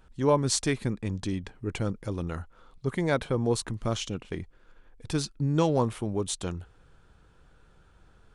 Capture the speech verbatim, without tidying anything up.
"You are mistaken indeed," returned Elinor, looking at her most compassionately. "It is no one from Woodston."